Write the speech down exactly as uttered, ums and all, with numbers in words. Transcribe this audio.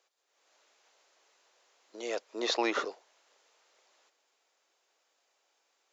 нет не слышал